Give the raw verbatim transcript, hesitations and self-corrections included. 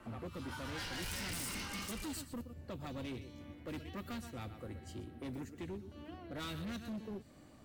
ଜଗତ ଭିତରେ ସ୍ୱତଃସ୍ଫୂର୍ତ୍ତ ଭାବରେ ପରିପ୍ରକାଶ ଲାଭ କରିଛି। ଏ ଦୃଷ୍ଟିରୁ ରାଧାନାଥଙ୍କୁ